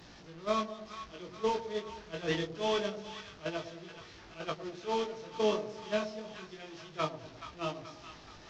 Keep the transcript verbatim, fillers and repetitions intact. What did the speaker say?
saludamos a los profes, a las directoras, a las, a las profesoras, a todas. Gracias porque la visitamos. Nada más.